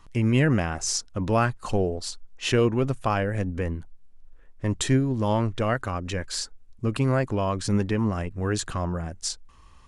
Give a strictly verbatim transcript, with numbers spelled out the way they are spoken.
A mere mass of black coals showed where the fire had been, and two long dark objects, looking like logs in the dim light, were his comrades.